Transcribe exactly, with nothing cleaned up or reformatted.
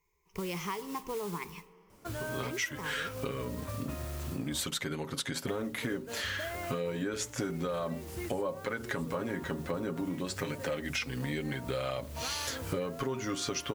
Pojechali na polowanie. Znači, iz Srpske demokratske stranke jeste da ova predkampanja i kampanja budu dosta letargični, mirni, da prođu sa što